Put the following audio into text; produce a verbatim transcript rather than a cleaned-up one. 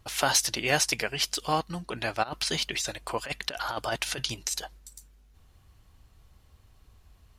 verfasste die erste Gerichtsordnung und erwarb sich durch seine korrekte Arbeit Verdienste.